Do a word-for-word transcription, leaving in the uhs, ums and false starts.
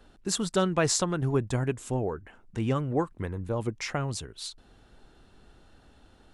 This was done by someone who had darted forward, the young workman in velvet trousers.